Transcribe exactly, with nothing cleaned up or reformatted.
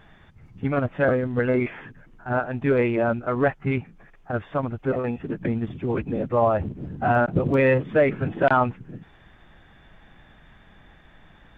humanitarian relief uh, and do a, um, a recce of some of the buildings that have been destroyed nearby. Uh, but we're safe and sound.